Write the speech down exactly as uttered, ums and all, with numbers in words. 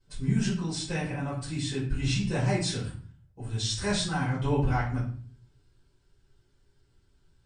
Musicalster en actrice Brigitte Heitzer over de stress na haar doorbraak met